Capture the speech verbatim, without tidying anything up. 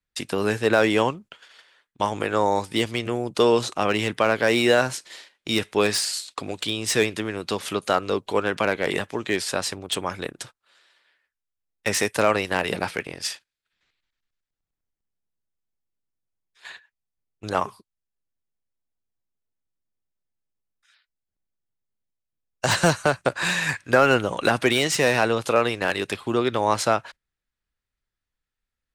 Cito desde el avión, más o menos diez minutos, abrís el paracaídas y después como quince veinte minutos flotando con el paracaídas porque se hace mucho más lento. Es extraordinaria la experiencia. No, no, no, no. La experiencia es algo extraordinario. Te juro que no vas a